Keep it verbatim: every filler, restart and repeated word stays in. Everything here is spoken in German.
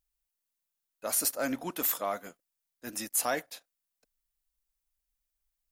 Das ist eine gute Frage, denn sie zeigt,